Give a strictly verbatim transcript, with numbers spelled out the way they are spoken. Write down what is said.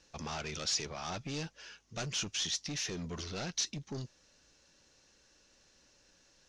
La mare i la seva àvia van subsistir fent brodats i punters.